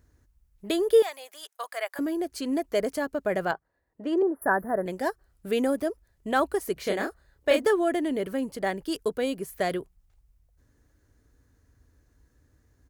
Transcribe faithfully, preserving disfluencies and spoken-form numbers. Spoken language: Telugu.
డిక్కీ అనేది ఒక రకమైన చిన్న తెరచాప పడవ, దీనిని సాధారణంగా వినోదం, నౌక శిక్షణ, పెద్ద ఓడను నిర్వహించడానికి ఉపయోగిస్తారు.